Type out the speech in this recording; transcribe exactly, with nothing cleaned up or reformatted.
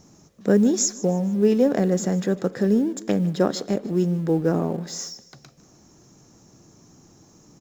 Bernice Wong, William Alexander Pickering and George Edwin Bogaars